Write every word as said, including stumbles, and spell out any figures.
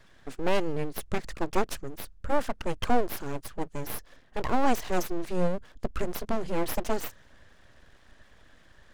of men and its practical judgments perfectly coincides with this, and always has in view the principle here suggested.